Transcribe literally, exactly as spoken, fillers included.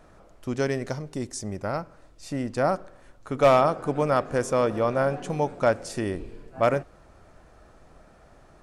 두 절이니까 함께 읽습니다. 시작. 그가 그분 앞에서 연한 초목같이 마른